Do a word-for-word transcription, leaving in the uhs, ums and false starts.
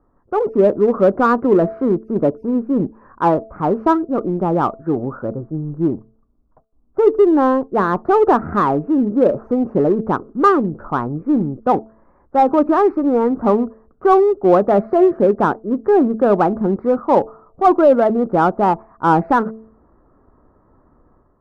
东协如何抓住了世纪的机遇，而台商又应该要如何的因应？最近呢，亚洲的海运业兴起了一场慢船运动。在过去二十年，从中国的深水港一个一个完成之后，货柜轮你只要在啊、呃、上